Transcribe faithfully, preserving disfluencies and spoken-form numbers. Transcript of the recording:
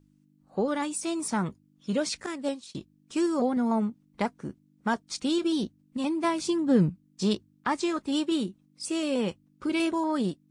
蓬莱仙山、広鹿電子、旧大野音、楽、マッチ ティーブイ、年代新聞、ジ、アジオ ティーブイ、西英、プレイボーイ、